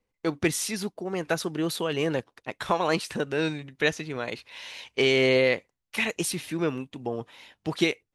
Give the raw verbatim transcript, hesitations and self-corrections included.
Eu preciso comentar sobre Eu Sou a Lenda. Calma lá, a gente tá dando depressa demais. É... Cara, esse filme é muito bom. Porque